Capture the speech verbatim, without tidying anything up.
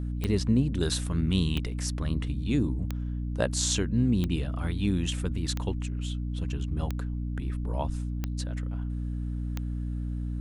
It is needless for me to explain to you that certain media are used for these cultures, such as milk, beef broth, et cetera.